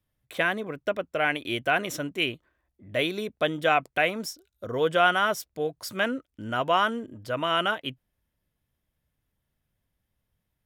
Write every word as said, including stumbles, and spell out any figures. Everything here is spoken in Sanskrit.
मुख्यानि वृत्तपत्राणि एतानि सन्ति डैली पञ्जाब् टैम्स्, रोजानास्पोक्स्मन्, नवान् जमाना इत्यादि।